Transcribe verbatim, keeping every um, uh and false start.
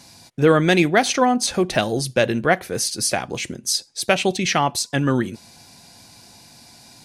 There are many restaurants, hotels, bed and breakfast establishments, specialty shops, and marine.